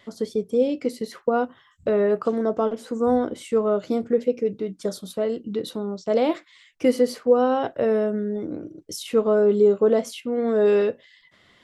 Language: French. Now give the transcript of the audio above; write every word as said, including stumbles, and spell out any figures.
en société, que ce soit, euh, comme on en parle souvent, sur euh, rien que le fait que de dire son, sal- de son salaire, que ce soit euh, sur euh, les relations. euh,